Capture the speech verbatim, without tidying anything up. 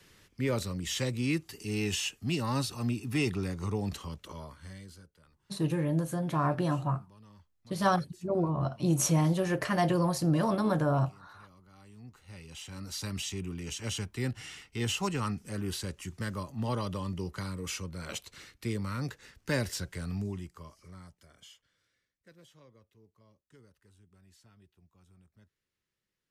Mi az, ami segít, és mi az, ami végleg ronthat a helyzeten. 随着人的增长而变化，就像其实我以前就是看待这个东西没有那么的。Helyesen szemsérülés esetén, és hogyan előzhetjük meg a maradandó károsodást. Témánk: perceken múlik a látás. Kedves hallgatók, a következőkben is számítunk az önök meg.